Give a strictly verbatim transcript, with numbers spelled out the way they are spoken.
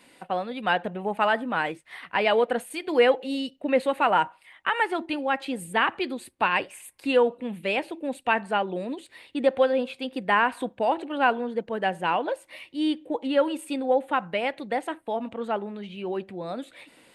Tá falando demais, também vou falar demais. Aí a outra se doeu e começou a falar. Ah, mas eu tenho o WhatsApp dos pais, que eu converso com os pais dos alunos, e depois a gente tem que dar suporte para os alunos depois das aulas, e, co- e eu ensino o alfabeto dessa forma para os alunos de oito anos.